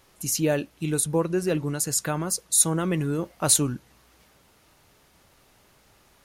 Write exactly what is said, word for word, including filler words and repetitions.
intersticial y los bordes de algunas escamas son a menudo azul.